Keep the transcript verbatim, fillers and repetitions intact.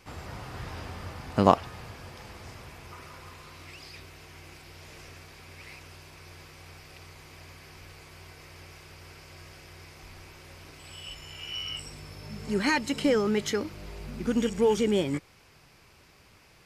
A lot. You had to kill Mitchell. You couldn't have brought him in.